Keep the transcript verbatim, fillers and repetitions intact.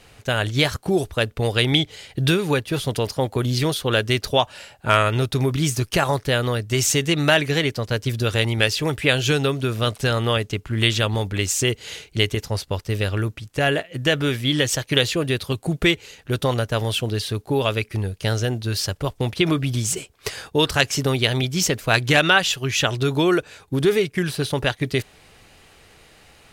À Lièrecourt, près de Pont-Rémy, deux voitures sont entrées en collision sur la D trois. Un automobiliste de quarante et un ans est décédé malgré les tentatives de réanimation. Et puis un jeune homme de vingt et un ans a été plus légèrement blessé. Il a été transporté vers l'hôpital d'Abbeville. La circulation a dû être coupée le temps de l'intervention des secours avec une quinzaine de sapeurs-pompiers mobilisés. Autre accident hier midi, cette fois à Gamache, rue Charles de Gaulle, où deux véhicules se sont percutés.